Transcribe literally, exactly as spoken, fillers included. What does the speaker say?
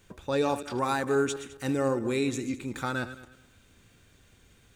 playoff drivers, and there are ways that you can kind of